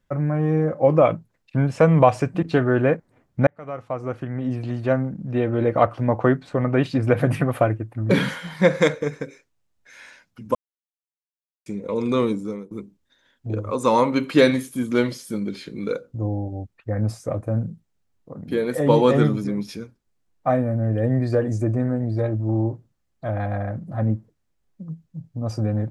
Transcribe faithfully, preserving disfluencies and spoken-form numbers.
Sarmayı o da. Şimdi sen bahsettikçe böyle ne kadar fazla filmi izleyeceğim diye böyle aklıma koyup sonra da hiç izlemediğimi fark ettim biliyor musun? Bir baktın, onu da mı izlemedin? Ya, O o zaman bir piyanist izlemişsindir şimdi. bu piyanist zaten Piyanist en, en babadır bizim güzel. için. Aynen öyle. En güzel izlediğim en güzel bu, eee, hani nasıl denir?